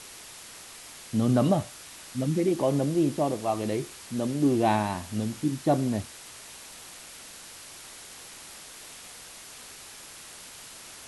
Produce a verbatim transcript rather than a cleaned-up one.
Nấu nấm à? Nấm thế thì có nấm gì cho được vào cái đấy? Nấm đùi gà, nấm kim châm này.